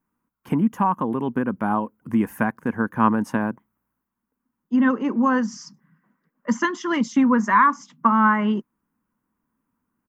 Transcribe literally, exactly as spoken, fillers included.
Can you talk a little bit about the effect that her comments had? You know, it was essentially she was asked by